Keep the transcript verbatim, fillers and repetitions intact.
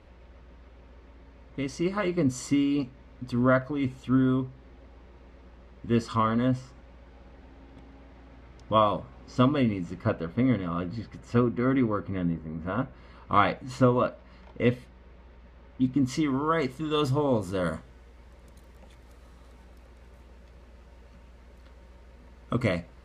Okay, see how you can see directly through this harness? Wow, somebody needs to cut their fingernail. I just get so dirty working on these things, huh? Alright, so look, if you can see right through those holes there. Okay,